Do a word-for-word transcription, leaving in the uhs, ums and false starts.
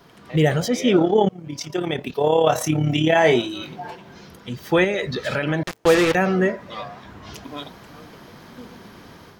Mira, no sé si hubo un bichito que me picó así un día y, y fue, realmente fue de grande.